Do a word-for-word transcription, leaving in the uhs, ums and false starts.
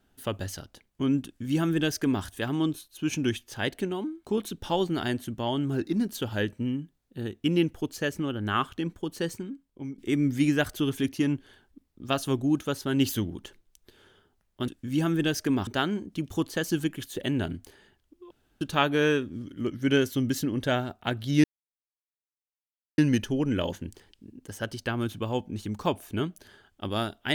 verbessert. Und wie haben wir das gemacht? Wir haben uns zwischendurch Zeit genommen, kurze Pausen einzubauen, mal innezuhalten äh, in den Prozessen oder nach den Prozessen, um eben, wie gesagt, zu reflektieren, was war gut, was war nicht so gut. Und wie haben wir das gemacht? Dann die Prozesse wirklich zu ändern. Heutzutage würde es so ein bisschen unter agilen Methoden laufen. Das hatte ich damals überhaupt nicht im Kopf, ne? Aber